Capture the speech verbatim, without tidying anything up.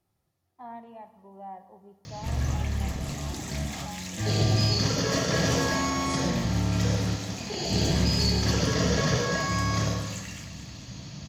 Área, lugar, ubicar,